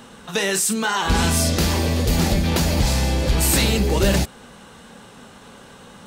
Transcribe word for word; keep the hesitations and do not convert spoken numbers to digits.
vez más, sin poder